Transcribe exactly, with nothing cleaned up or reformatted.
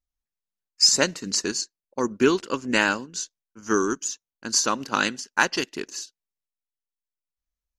Sentences are built of nouns, verbs, and sometimes adjectives.